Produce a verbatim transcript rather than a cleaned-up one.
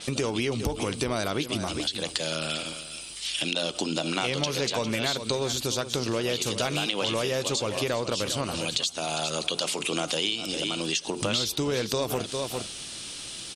Te obvié un poco el tema de la víctima. Hemos de condenar todos estos actos, lo haya hecho Dani o lo haya hecho cualquiera otra persona. No estuve del todo afortunado.